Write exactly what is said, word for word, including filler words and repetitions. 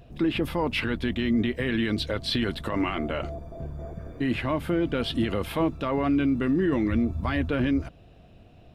Fortschritte gegen die Aliens erzielt, Commander. Ich hoffe, dass Ihre fortdauernden Bemühungen weiterhin